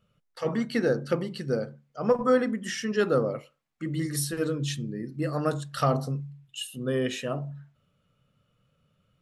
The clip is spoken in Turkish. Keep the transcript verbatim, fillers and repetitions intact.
Tabii ki de, tabii ki de. Ama böyle bir düşünce de var. Bir bilgisayarın içindeyiz. Bir ana kartın üstünde yaşayan